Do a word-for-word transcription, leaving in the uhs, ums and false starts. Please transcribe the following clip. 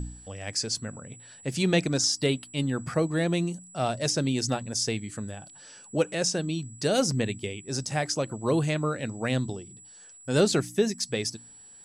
access memory. If you make a mistake in your programming, uh, S M E is not going to save you from that. What S M E does mitigate is attacks like Rowhammer and Rambleed. Now, those are physics-based.